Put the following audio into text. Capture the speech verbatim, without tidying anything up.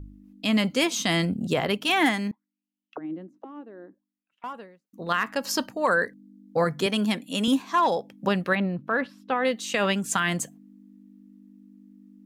In addition, yet again, Brandon's father, father's lack of support or getting him any help when Brandon first started showing signs